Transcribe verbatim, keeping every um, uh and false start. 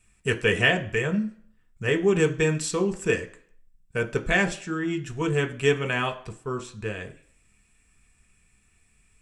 If they had been, they would have been so thick that the pasturage would have given out the first day.